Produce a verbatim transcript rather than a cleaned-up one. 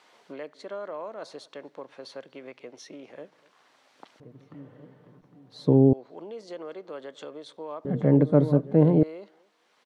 Lecturer और assistant professor की vacancy है। सो उन्नीस जनवरी दो हज़ार चौबीस को आप अटेंड कर सकते हैं। ये